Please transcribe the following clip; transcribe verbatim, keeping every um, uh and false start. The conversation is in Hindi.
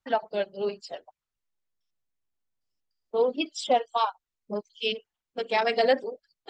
लॉक कर दो रोहित शर्मा। रोहित शर्मा। ओके, तो क्या मैं गलत हूँ?